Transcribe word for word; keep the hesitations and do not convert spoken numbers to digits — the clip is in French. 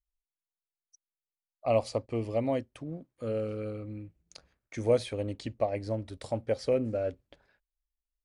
Alors ça peut vraiment être tout. Euh, tu vois, sur une équipe par exemple de trente personnes, bah,